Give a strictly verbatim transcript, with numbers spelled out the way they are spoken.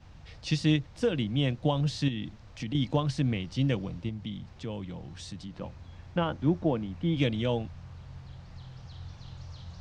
其实这里面光是举例，光是美金的稳定币就有十几种。那如果你第一个你用